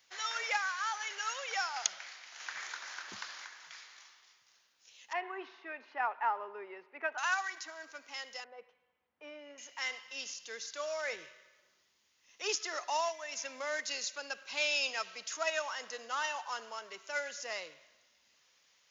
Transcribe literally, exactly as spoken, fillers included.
Hallelujah, hallelujah. And we should shout hallelujahs because our return from pandemic is an Easter story. Easter always emerges from the pain of betrayal and denial on Monday, Thursday.